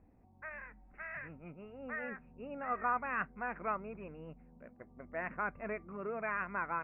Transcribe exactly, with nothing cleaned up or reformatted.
این عقاب احمق را میبینی؟ به خاطر غرور احمقان